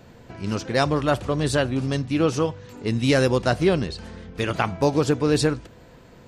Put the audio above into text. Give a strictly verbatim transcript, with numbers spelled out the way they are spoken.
Y nos creamos las promesas de un mentiroso en día de votaciones. Pero tampoco se puede ser